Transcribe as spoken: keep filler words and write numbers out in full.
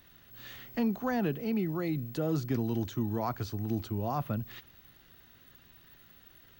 And granted, Amy Ray does get a little too raucous a little too often.